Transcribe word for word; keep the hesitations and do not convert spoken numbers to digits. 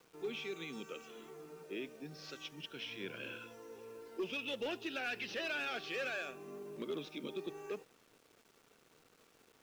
कोई शेर नहीं होता था। एक दिन सचमुच का शेर आया। उसने तो बहुत चिल्लाया कि शेर आया शेर आया, मगर उसकी मदद को तब